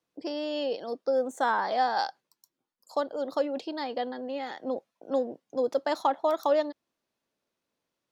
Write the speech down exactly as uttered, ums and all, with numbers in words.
พี่หนูตื่นสายอะ คนอื่นเขาอยู่ที่ไหนกันน่ะเนี่ย หนู หนู หนูจะไปขอโทษเขายัง